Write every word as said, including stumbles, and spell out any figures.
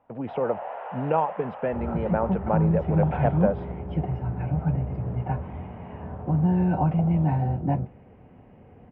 Have we sort of not been spending the amount of money that would have kept us? 휴대전화로 보내드립니다. 오늘 어린이날 남